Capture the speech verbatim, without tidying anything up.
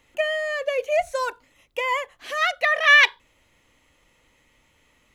แกในที่สุดแกห้ากะรัต